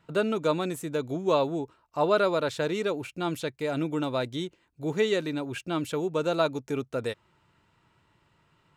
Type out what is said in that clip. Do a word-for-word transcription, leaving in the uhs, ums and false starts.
ಅದನ್ನು ಗಮನಿಸಿದ ಗುವ್ವಾವು ಅವರವರ ಶರೀರ ಉಷ್ಣಾಂಶಕ್ಕೆ ಅನುಗುಣವಾಗಿ ಗುಹೆಯಲ್ಲಿನ ಉಷ್ಣಾಂಶವೂ ಬದಲಾಗುತ್ತಿರುತ್ತದೆ